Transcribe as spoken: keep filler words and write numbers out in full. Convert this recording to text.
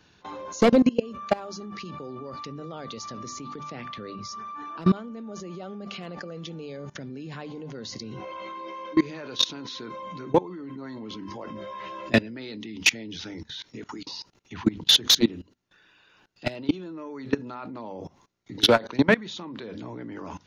seventy-eight thousand people worked in the largest of the secret factories. Among them was a young mechanical engineer from Lehigh University. We had a sense that, that what we were doing was important, and it may indeed change things if we, if we succeeded. And even though we did not know exactly, maybe some did, don't get me wrong,